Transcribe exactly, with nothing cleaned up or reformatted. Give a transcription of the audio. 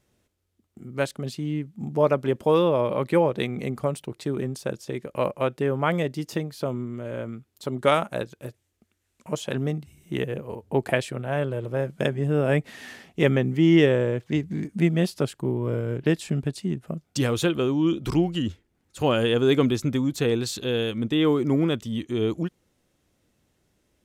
hvad skal man sige, hvor der bliver prøvet og, og gjort en, en konstruktiv indsats, ikke? Og, og det er jo mange af de ting, som, øh, som gør, at, at også almindelige øh, occasional, eller hvad, hvad vi hedder, ikke? Jamen, vi, øh, vi, vi mister sgu øh, lidt sympati for. De har jo selv været ude, Drugi, tror jeg, jeg ved ikke, om det er sådan, det udtales, øh, men det er jo nogle af de øh,